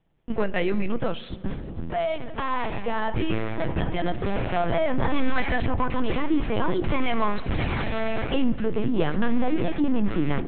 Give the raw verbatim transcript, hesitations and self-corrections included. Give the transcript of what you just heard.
cincuenta y un minutos. Venga, Gaby, estación nuestros problemas en nuestras oportunidades de hoy tenemos en Frutería Mandarina Clementina.